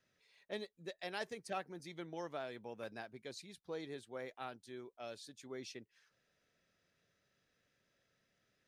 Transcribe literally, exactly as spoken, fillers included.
And and I think Tauchman's even more valuable than that because he's played his way onto a situation